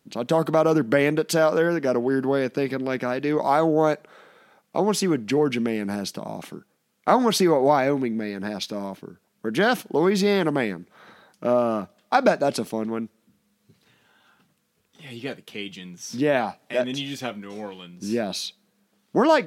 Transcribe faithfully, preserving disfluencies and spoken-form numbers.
So I talk about other bandits out there that got a weird way of thinking like I do. I want, I want to see what Georgia man has to offer. I want to see what Wyoming man has to offer. Or Jeff, Louisiana man. Uh, I bet that's a fun one. Yeah, you got the Cajuns. Yeah. And then you just have New Orleans. Yes. We're like